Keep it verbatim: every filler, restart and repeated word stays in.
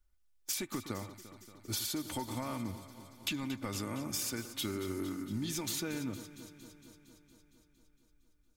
C'est Cota. Ce programme, qui n'en est pas un, cette euh, mise en scène